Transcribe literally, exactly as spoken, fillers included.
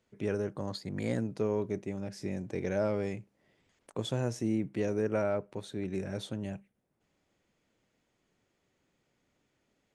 pierde el conocimiento, que tiene un accidente grave, cosas así, pierde la posibilidad de soñar.